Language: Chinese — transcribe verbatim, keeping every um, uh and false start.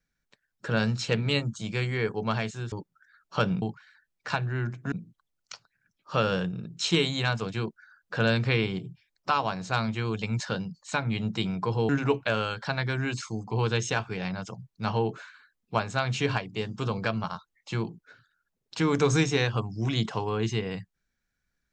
可能前面几个月我们还是很看日日很惬意那种，就可能可以大晚上就凌晨上云顶过后日落，呃，看那个日出过后再下回来那种，然后晚上去海边不懂干嘛，就就都是一些很无厘头的一些